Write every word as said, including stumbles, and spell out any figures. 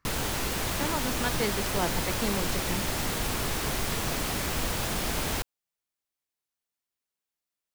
Что можно смотреть бесплатно? Какие мультики?